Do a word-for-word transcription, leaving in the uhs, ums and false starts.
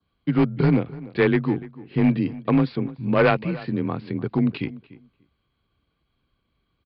ꯔꯨꯗꯙꯅ ꯇꯦꯂꯨꯒꯨ, ꯍꯤꯟꯗꯤ ꯑꯃꯁꯨꯡ ꯃꯔꯥꯊꯤ ꯁꯤꯅꯦꯃꯥꯁꯤꯡꯗ ꯀꯨꯝꯈꯤ꯫